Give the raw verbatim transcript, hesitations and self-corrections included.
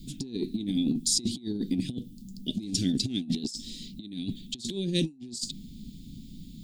have to, you know, sit here and help the entire time. Just, you know, just go ahead and just